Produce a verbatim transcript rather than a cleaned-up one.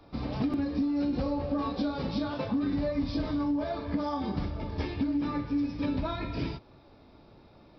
Unity and hope from Church of Creation. Welcome. Tonight is the night.